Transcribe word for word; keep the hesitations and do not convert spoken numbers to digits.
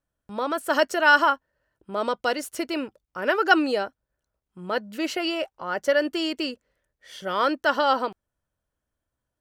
मम सहचराः मम परिस्थितिम् अनवगम्य मद्विषये आचरन्ति इति श्रान्तः अहम्।